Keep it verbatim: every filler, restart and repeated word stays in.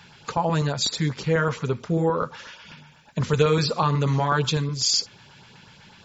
calling us to care for the poor and for those on the margins.